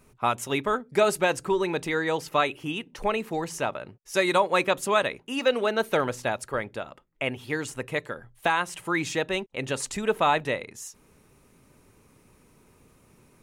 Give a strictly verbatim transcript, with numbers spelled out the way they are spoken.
Hot sleeper? GhostBed's cooling materials fight heat twenty-four seven, so you don't wake up sweaty, even when the thermostat's cranked up. And here's the kicker. Fast, free shipping in just two to five days.